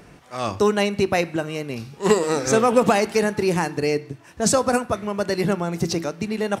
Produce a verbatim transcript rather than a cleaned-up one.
Oh. two ninety-five lang yan eh. So magbabayad ka ng three hundred. Na sobrang pagmamadali ng mga nag-check out, di nila na